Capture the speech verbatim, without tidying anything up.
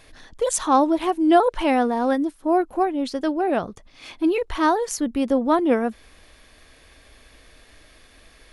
This hall would have no parallel in the four quarters of the world, and your palace would be the wonder of